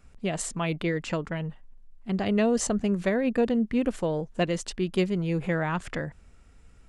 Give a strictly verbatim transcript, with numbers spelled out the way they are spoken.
Yes, my dear children, and I know something very good and beautiful that is to be given you hereafter.